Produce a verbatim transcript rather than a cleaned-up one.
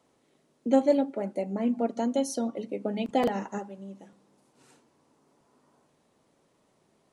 Dos de los puentes más importantes son el que conecta la Av.